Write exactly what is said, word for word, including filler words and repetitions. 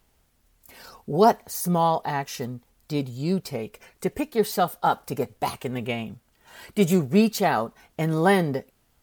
What small action did you take to pick yourself up to get back in the game? Did you reach out and lend